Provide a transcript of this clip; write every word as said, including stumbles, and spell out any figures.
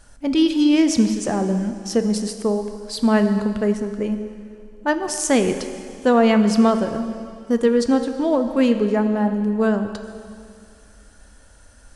"Indeed he is, Missus Allen," said Missus Thorpe, smiling complacently. "I must say it, though I am his mother, that there is not a more agreeable young man in the world."